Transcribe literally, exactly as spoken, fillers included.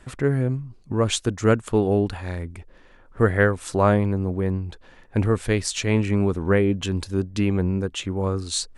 After him rushed the dreadful old hag, her hair flying in the wind, and her face changing with rage into the demon that she was.